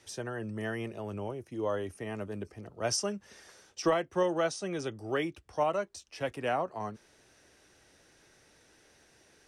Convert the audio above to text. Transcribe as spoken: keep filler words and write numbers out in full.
Center in Marion, Illinois, if you are a fan of independent wrestling. Stride Pro Wrestling is a great product. Check it out on